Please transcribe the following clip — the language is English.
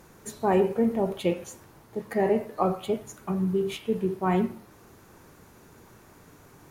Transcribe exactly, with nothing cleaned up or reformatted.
Thus, five-print objects, the correct objects on which to define